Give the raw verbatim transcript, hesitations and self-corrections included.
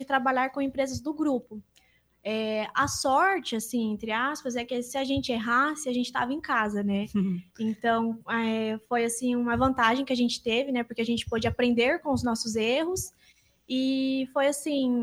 trabalhar com empresas do grupo. É, a sorte, assim, entre aspas, é que se a gente errasse, a gente estava em casa, né? Uhum. Então, é, foi, assim, uma vantagem que a gente teve, né? Porque a gente pôde aprender com os nossos erros e foi, assim...